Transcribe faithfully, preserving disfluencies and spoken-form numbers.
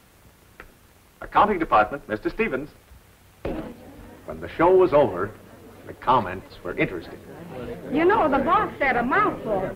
Accounting department, Mister Stevens. When the show was over, the comments were interesting. You know, the boss said a mouthful.